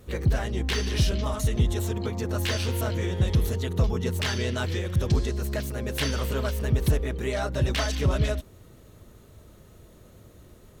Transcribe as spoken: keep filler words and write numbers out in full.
Когда не предрешено, все нити судьбы где-то свяжутся ведь найдутся те, кто будет с нами навек, кто будет искать с нами цель, разрывать с нами цепи, преодолевать километр.